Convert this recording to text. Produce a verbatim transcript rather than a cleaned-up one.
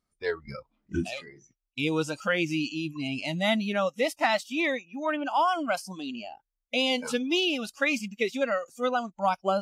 There we go. It's I, crazy. It was a crazy evening. And then, you know, this past year, you weren't even on WrestleMania. And yeah. to me, it was crazy because you had a storyline with Brock Lesnar.